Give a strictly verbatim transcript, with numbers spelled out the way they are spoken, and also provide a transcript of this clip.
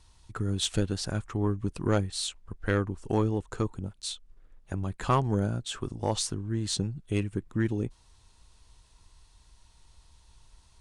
Negroes fed us afterward with rice prepared with oil of coconuts, and my comrades who had lost their reason ate of it greedily.